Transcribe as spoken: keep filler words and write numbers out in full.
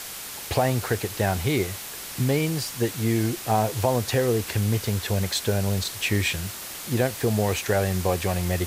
playing cricket down here means that you are voluntarily committing to an external institution. You don't feel more Australian by joining Medibank